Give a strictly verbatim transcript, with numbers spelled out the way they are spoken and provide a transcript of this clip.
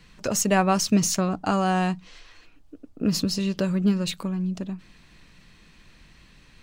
To asi dává smysl, ale myslím si, že to je hodně zaškolení teda.